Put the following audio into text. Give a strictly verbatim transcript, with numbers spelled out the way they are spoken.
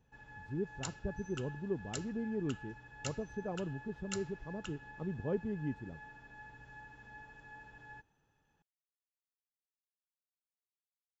যে ট্রাকটা থেকে রডগুলো বাইরে বেরিয়ে রয়েছে হঠাৎ সেটা আমার মুখের সামনে এসে থামাতে আমি ভয় পেয়ে গিয়েছিলাম।